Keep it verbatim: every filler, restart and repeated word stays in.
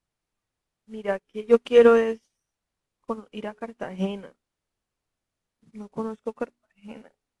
Mira, que yo quiero es cono- ir a Cartagena. No conozco Cartagena.